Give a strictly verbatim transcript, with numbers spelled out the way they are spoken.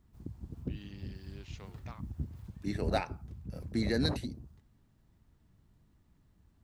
比手大。比手大，呃，比人的体